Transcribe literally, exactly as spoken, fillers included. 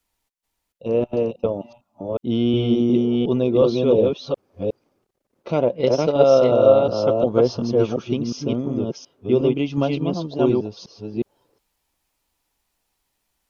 É, então, e o negócio é, cara, essa, essa conversa me deixou pensando, e eu lembrei de mais umas coisas.